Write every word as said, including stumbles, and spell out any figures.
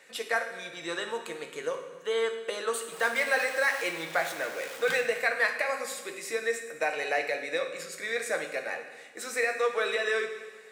checar mi video demo que me quedó de pelos y también la letra en mi página web. No olviden dejarme acá abajo sus peticiones, darle like al video y suscribirse a mi canal. Eso sería todo por el día de hoy.